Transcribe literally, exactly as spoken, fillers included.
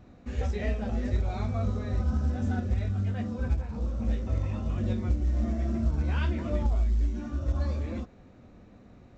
Así es, así es. Lo amas, güey. Ya sabes, ¿para qué me cubres? No, ya el mal.